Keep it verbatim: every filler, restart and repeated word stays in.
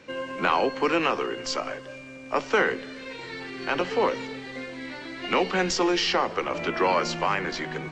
Now put another inside, a third, and a fourth. No pencil is sharp enough to draw as fine as you can